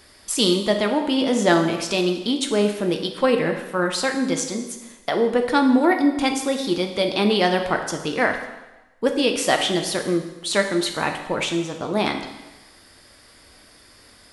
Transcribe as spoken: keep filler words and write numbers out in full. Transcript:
Seeing that there will be a zone extending each way from the equator for a certain distance that will become more intensely heated than any other parts of the Earth, with the exception of certain circumscribed portions of the land.